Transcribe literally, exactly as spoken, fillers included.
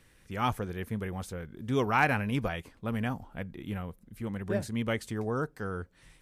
the offer that if anybody wants to do a ride on an e-bike, let me know. I, you know, if you want me to bring yeah. some e-bikes to your work, or